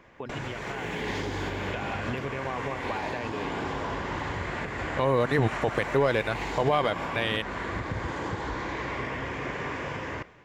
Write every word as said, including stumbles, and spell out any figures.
คนที่มีอำนาจจะเรียกได้ว่าวุ่นวายได้เลยเออนี่ผมผมเห็นด้วยเลยนะเพราะว่าแบบใน